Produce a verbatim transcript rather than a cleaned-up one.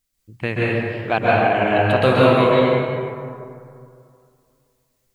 Thế, thế bạn bạn cho tôi cơ hội.